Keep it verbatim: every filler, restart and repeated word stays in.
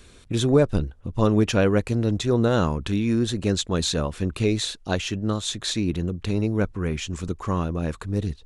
It is a weapon upon which I reckoned until now to use against myself in case I should not succeed in obtaining reparation for the crime I have committed.